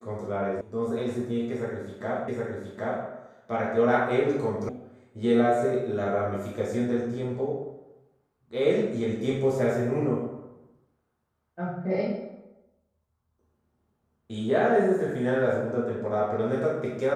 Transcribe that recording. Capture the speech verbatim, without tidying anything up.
controlar eso. Entonces él se tiene que sacrificar, que sacrificar para que ahora él controle. Y él hace la ramificación del tiempo. Él y el tiempo se hacen uno. Ok. Y ya ese es el final de la segunda temporada, pero neta te queda